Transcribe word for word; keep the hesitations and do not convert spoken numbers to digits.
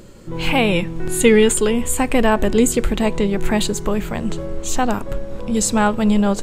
Hey, seriously, suck it up, at least you protected your precious boyfriend. Shut up. You smiled when you noticed